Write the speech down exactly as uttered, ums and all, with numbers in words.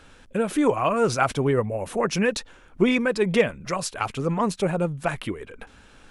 In a few hours after we were more fortunate, we met again just after the monster had evacuated.